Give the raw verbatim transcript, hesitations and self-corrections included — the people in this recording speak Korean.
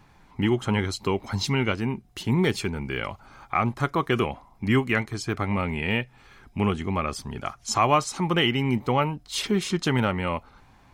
미국 전역에서도 관심을 가진 빅매치였는데요. 안타깝게도 뉴욕 양키스의 방망이에 무너지고 말았습니다. 사와 삼분의 일 이닝 동안 칠 실점이 나며